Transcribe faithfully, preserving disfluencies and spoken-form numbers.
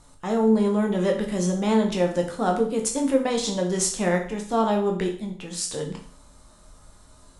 I only learned of it because the manager of the club who gets information of this character thought I would be interested.